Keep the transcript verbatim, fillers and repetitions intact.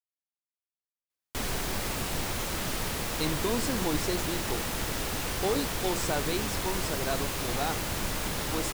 Entonces Moisés dijo: Hoy os habéis consagrado a Jehová,